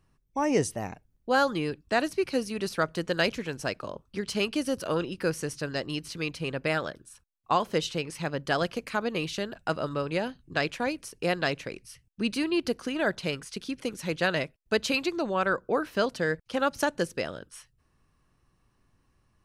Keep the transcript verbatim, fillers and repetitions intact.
Why is that? Well, Newt, that is because you disrupted the nitrogen cycle. Your tank is its own ecosystem that needs to maintain a balance. All fish tanks have a delicate combination of ammonia, nitrites, and nitrates. We do need to clean our tanks to keep things hygienic, but changing the water or filter can upset this balance.